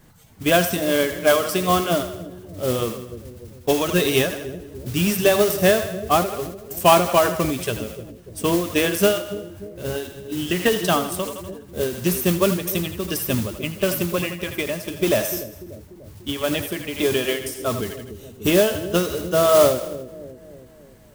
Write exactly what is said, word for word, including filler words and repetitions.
we are uh, traversing on uh, uh, over the air. These levels have are far apart from each other, so there's a uh, little chance of uh, this symbol mixing into this symbol. Inter-symbol interference will be less, even if it deteriorates a bit. Here the the